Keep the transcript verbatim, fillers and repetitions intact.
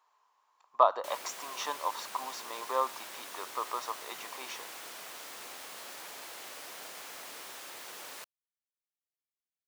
But the extinction of schools may well defeat the purpose of education.